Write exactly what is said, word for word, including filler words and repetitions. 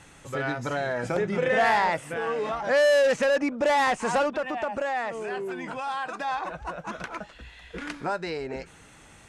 Sei di Brest. Sei di Brest. Eh, sei di Brest. Saluta tutta Brest. Cazzo mi guarda. Va bene.